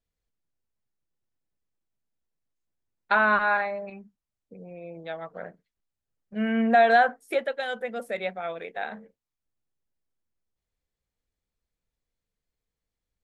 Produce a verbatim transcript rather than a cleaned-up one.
Ay, sí, ya me acuerdo. Mm, la verdad, siento que no tengo series favoritas.